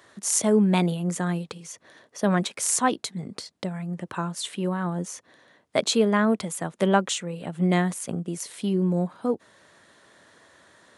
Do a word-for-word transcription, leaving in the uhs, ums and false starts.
So many anxieties, so much excitement during the past few hours, that she allowed herself the luxury of nursing these few more hopes.